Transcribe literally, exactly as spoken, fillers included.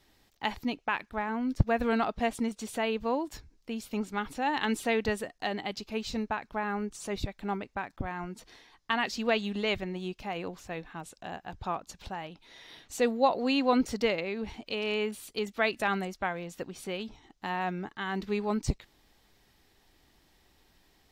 ethnic background, whether or not a person is disabled. These things matter, and so does an education background, socioeconomic background, and actually where you live in the U K also has a, a part to play. So what we want to do is is break down those barriers that we see, um, and we want to